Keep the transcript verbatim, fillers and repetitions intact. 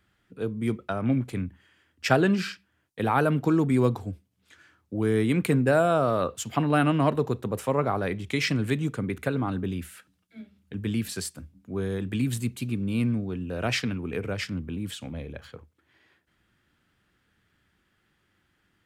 بيبقى ممكن challenge العالم كله بيواجهه. ويمكن ده سبحان الله، يعني انا النهارده كنت بتفرج على education الفيديو كان بيتكلم عن البيليف البيليف سيستم، والبيليفز دي بتيجي منين، والراشنال والirrational بيليفز وما الى اخره.